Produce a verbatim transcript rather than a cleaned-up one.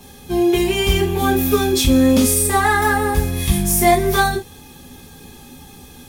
đi muôn phương trời xa xen vắng